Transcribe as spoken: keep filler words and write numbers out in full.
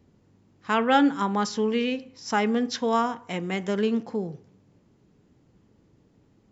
Harun Aminurrashid Simon Chua and Magdalene Khoo